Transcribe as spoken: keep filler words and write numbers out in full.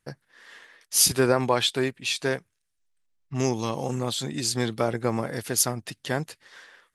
Side'den başlayıp işte Muğla, ondan sonra İzmir, Bergama, Efes Antik Kent.